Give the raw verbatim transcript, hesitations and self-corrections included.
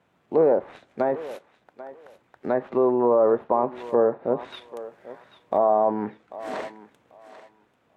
Look at this. Nice, nice, nice little uh, response for us. Um,